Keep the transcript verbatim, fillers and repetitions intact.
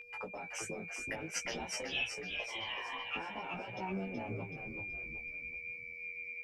gewachsen, ganz klasse. Aber, aber dann, dann